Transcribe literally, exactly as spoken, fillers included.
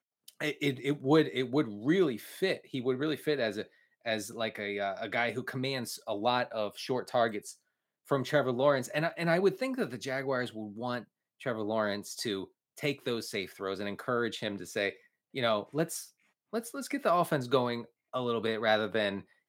it it would it would really fit. He would really fit as a as like a a guy who commands a lot of short targets from Trevor Lawrence. And and I would think that the Jaguars would want Trevor Lawrence to take those safe throws and encourage him to say, you know, let's let's let's get the offense going a little bit rather than,